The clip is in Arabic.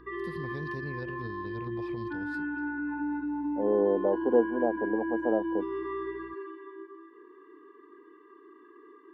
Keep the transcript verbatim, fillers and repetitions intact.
في مكان تاني غير غير البحر المتوسط؟ إيه لو كده يا زميلي هكلمك مثلا في